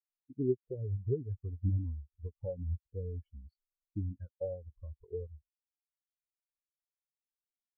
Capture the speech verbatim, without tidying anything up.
It will require a great effort of memory to recall my explorations, being at all the proper order.